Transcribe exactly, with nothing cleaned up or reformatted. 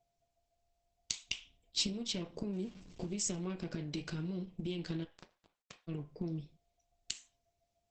kimu kya kkumi kubisaamu akakadde kamu byenkana lukumi.